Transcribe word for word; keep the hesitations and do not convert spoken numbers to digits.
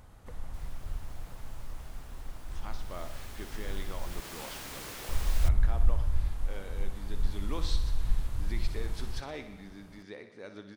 Fassbar gefährlicher On-the-Floor-Spieler geworden. Dann kam noch äh, diese, diese Lust, sich äh, zu zeigen, diese, diese, also diese